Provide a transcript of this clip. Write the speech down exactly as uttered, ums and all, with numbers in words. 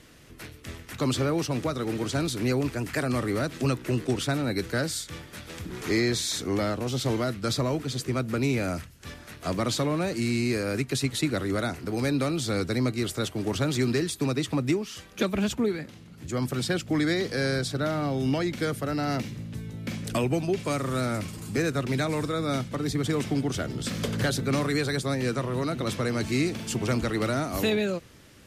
Com sabeu, són quatre concursants, n'hi ha un que encara no ha arribat, una concursant en aquest cas, és la Rosa Salvat de Salou, que s'ha estimat venir a, a Barcelona i eh, dic que sí, que sí, que arribarà. De moment, doncs, eh, tenim aquí els tres concursants i un d'ells, tu mateix, com et dius? Joan Francesc Oliver. Joan Francesc Oliver eh, serà el noi que farà anar el bombo per eh, bé determinar l'ordre de participació dels concursants. En cas que no arribés aquesta noia de Tarragona, que l'esperem aquí, suposem que arribarà... El... C B dos.